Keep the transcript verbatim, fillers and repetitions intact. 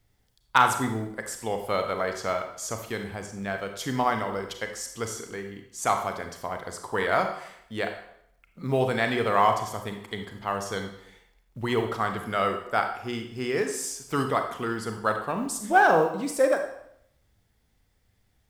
As we will explore further later, Sufjan has never, to my knowledge, explicitly self-identified as queer, yet more than any other artist, I think, in comparison, we all kind of know that he, he is, through like clues and breadcrumbs. Well, you say that...